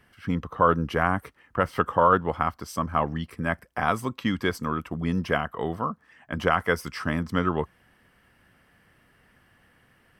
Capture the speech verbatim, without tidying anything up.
between Picard and Jack. Perhaps Picard will have to somehow reconnect as Locutus in order to win Jack over, and Jack as the transmitter will